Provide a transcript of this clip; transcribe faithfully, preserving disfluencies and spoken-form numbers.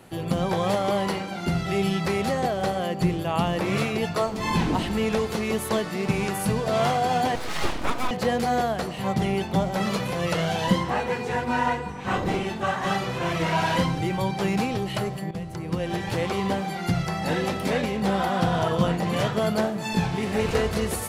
الموانئ للبلاد العريقة أحمل في صدري سؤال الجمال حقيقة أم خيال؟ هذا الجمال حقيقة أم خيال؟ بموطن الحكمة والكلمة الكلمة والنغمة لهجة